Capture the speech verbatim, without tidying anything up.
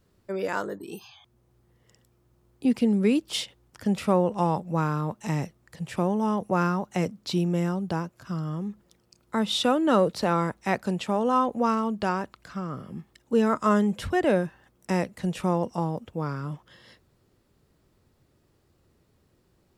reality. You can reach Control Alt Wow at control alt wow at gmail dot com. Our show notes are at control alt wow dot com. We are on Twitter at Control Alt Wow.